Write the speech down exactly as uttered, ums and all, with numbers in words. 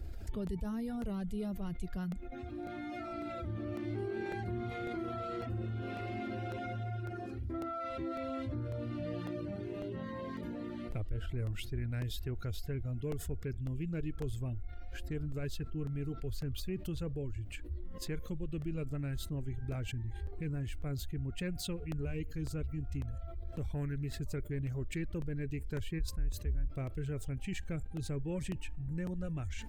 Składają Radia Watykan. Papež Leon štirinajsti v Castel Gandolfo pred novinarji pozval štiriindvajset ur miru po vsem svetu za Božič. Cerkev bo dobila dvanajst novih blaženih, enajst španskih mučencev in laika iz Argentine. Duhovne mise cerkvenih očetov Benedikta šestnajstega in papeža Frančiška za Božič dnevna maša.